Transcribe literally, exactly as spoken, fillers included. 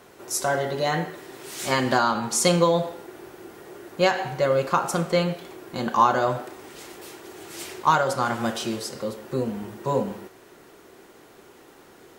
started again. And um, single, yep, there we caught something. And auto, auto's not of much use. It goes boom, boom.